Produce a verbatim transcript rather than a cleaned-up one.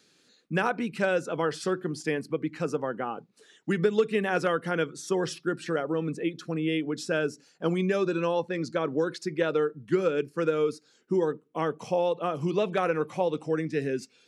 not because of our circumstance, but because of our God. We've been looking as our kind of source scripture at Romans eight twenty-eight, which says, and we know that in all things God works together good for those who are, are called, uh, who love God and are called according to his